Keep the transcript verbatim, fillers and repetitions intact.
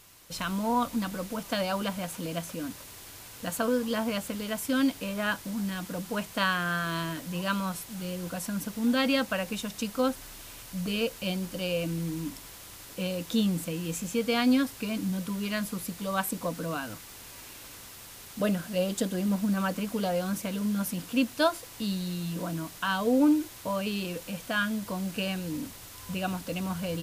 Se llamó una propuesta de aulas de aceleración. Las aulas de aceleración era una propuesta, digamos, de educación secundaria para aquellos chicos de entre eh, quince y diecisiete años que no tuvieran su ciclo básico aprobado. Bueno, de hecho tuvimos una matrícula de once alumnos inscriptos y bueno, aún hoy están con que, digamos, tenemos el